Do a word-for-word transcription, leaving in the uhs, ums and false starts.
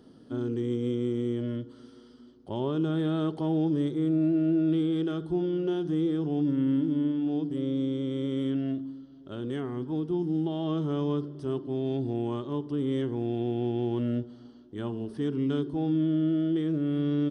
أليم. قال يا قوم إني لكم نذير مبين أن اعبدوا الله واتقوه وأطيعون يغفر لكم من